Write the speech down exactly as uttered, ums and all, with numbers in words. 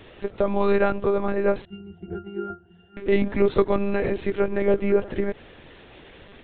se está moderando de manera significativa e incluso con eh, cifras negativas trimestrales.